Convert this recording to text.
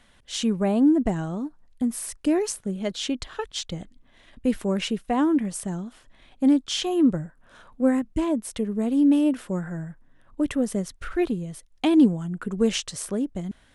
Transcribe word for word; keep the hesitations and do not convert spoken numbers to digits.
She rang the bell, and scarcely had she touched it before she found herself in a chamber where a bed stood ready made for her, which was as pretty as anyone could wish to sleep in.